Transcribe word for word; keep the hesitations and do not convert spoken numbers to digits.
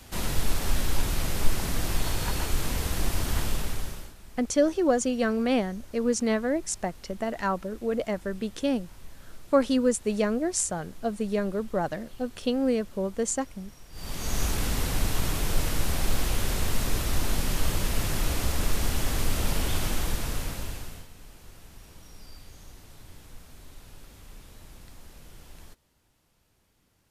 Until he was a young man, it was never expected that Albert would ever be king, for he was the younger son of the younger brother of King Leopold the Second.